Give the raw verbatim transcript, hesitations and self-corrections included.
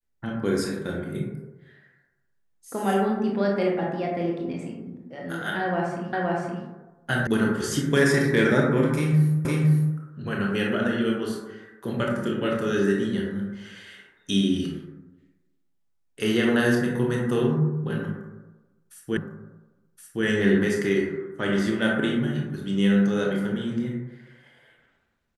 Ah, puede ser también. como algún tipo de telepatía, telequinesis, en- Ah, algo así, algo así. ah, bueno, pues sí puede ser verdad porque, bueno, mi hermana y yo hemos compartido el cuarto desde niña, ¿no? Y ella una vez me comentó, bueno, fue en el mes que falleció una prima y pues vinieron toda mi familia